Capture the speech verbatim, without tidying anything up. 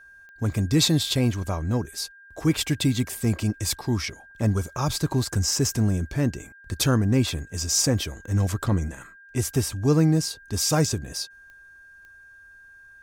When conditions change without notice, quick strategic thinking is crucial. And with obstacles consistently impending, determination is essential in overcoming them. It's this willingness, decisiveness,